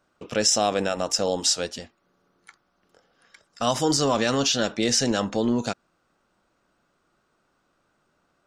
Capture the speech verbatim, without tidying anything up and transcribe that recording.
preslávená na celom svete. Alfonzova vianočná pieseň nám ponúka